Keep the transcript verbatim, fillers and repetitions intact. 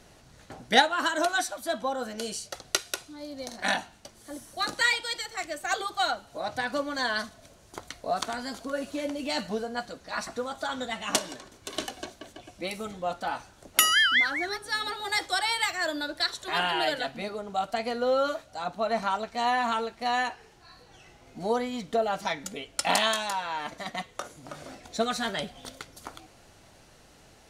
ব্যবহার হলো সবচেয়ে বড় জিনিস হাই রে খালি কথাই কইতে থাকে চালু কর কথা কম না কথা যে কই কে নিগে বুঝেন না তো কাস্টমার তো আমরা রাখা হয় না বেগুন ভর্তা মাঝে মাঝে আমার মনে হয় তোরেই রাখা হলো না কাস্টমার কে বেগুন ভর্তা গেল তারপরে হালকা হালকা মরিচ ডলা থাকবে সমস্যা নাই